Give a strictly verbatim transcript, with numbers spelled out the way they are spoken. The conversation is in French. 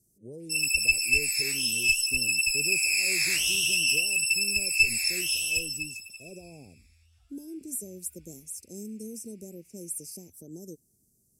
Worrying about irritating your skin. For this allergy season, grab Kleenex and face allergies head on. Mom deserves the best, and there's no better place to shop for mother.